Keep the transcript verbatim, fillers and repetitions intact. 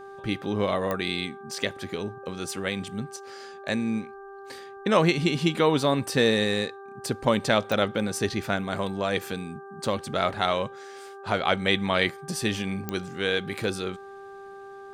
people who are already skeptical of this arrangement. And, you know, he, he, he goes on to to point out that I've been a City fan my whole life, and talked about how, how I've made my decision with uh, because of